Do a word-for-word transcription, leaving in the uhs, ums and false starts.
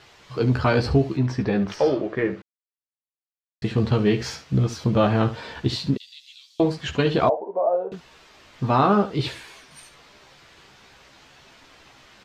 im Kreis Hochinzidenz. Oh, okay. Sich unterwegs. Das von daher, ich nehme die Lockerungsgespräche auch überall wahr. Ich